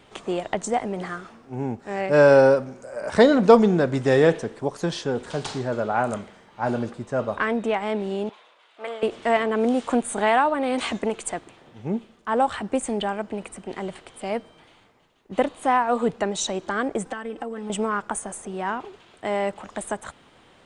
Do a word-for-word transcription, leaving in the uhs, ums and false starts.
كثير أجزاء منها. آه خلينا نبدأ من بداياتك، وقتاش دخلت في هذا العالم، عالم الكتابة؟ عندي عامين، ملي أنا مني كنت صغيرة وأنا نحب نكتب. ألوغ حبيت نجرب نكتب نألف كتاب. درت عهد دم الشيطان، إصداري الأول مجموعة قصصية، آه كل قصة